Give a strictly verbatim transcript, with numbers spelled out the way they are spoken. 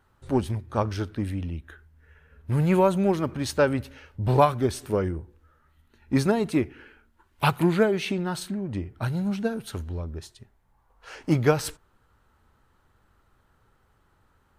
Господь, ну как же Ты велик! Ну невозможно представить благость Твою. И знаете, окружающие нас люди, они нуждаются в благости. И Господь